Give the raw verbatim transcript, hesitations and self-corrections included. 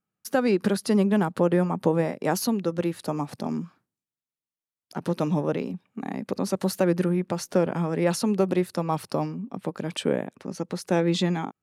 staví proste niekto na pódium a povie, ja som dobrý v tom a v tom. A potom hovorí, ne, potom sa postaví druhý pastor a hovorí, ja som dobrý v tom a v tom a pokračuje. Potom sa postaví žena